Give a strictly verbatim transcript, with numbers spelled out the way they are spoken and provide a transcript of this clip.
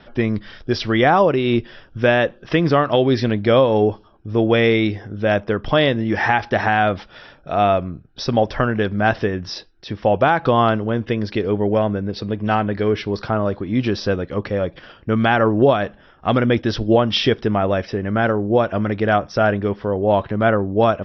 this reality that things aren't always going to go the way that they're planned, and you have to have um, some alternative methods to fall back on when things get overwhelmed. And something non-negotiable is kind of like what you just said, like, okay, like no matter what, I'm going to make this one shift in my life today. No matter what, I'm going to get outside and go for a walk. No matter what,